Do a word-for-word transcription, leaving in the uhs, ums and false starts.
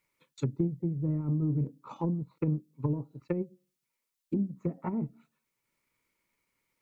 So D Cs, they are moving at constant velocity. E to F,